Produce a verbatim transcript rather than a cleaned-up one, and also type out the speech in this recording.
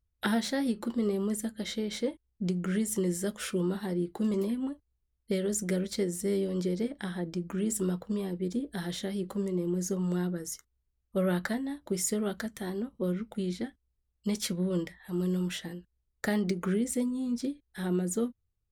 Aha shaaha ikumi n'emwe z'akasheeshe degrees niziza kushuuma ahari ikumi n'emwe reero zigarukye zeeyongyere aha degrees makumi abiri aha shaaha ikumi n'emwe z'omu mwabazyo. Orwakana kwisa orwakataano orurikwija n'ekibunda hamwe n'omushana kandi degrees enyingi aha mazooba